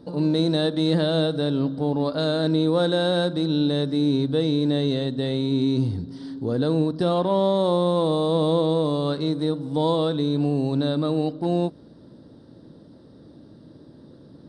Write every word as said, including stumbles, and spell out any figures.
نؤمن بهذا القرآن ولا بالذي بين يديه ولو ترى إذ الظالمون موقوف